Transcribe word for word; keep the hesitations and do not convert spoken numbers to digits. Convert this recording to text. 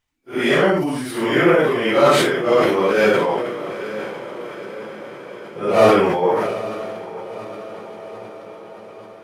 приемем позиционирането ни наше, когато владеево на дадено